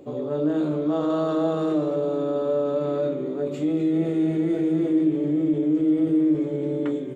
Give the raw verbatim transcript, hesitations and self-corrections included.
ونعم الوكيل